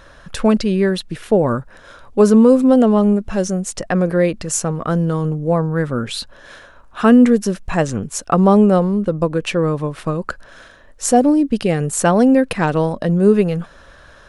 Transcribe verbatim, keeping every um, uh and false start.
twenty years before, was a movement among the peasants to emigrate to some unknown warm rivers. Hundreds of peasants, among them the Bogocharovo folk, suddenly began selling their cattle and moving in.